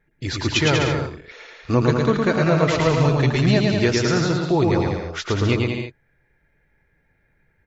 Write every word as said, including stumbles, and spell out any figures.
И скучала. Но как только она вошла в мой кабинет, я сразу понял, что не...